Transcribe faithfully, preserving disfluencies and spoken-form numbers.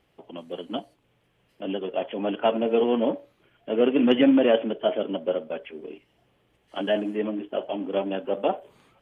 ነበርና መለቀቃቸው መልካም ነገር ሆኖ ነገር ግን መጀመሪያስ መታሰር ነበረባቸው ወይ? አንዳንድ ጊዜ መንግስት አቋም ግራ የሚያጋባ